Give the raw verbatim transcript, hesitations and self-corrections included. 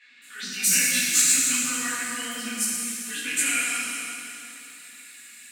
Christine's been accused in a number of articles, and there's been a